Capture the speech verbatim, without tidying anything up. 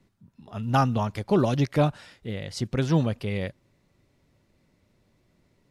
andando anche con logica, eh, si presume che